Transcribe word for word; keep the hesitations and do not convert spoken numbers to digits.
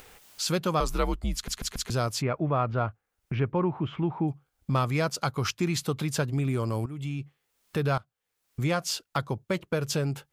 Svetová zdravotnícka organizácia uvádza, že poruchu sluchu má viac ako štyristotridsať miliónov ľudí, teda viac ako päť percent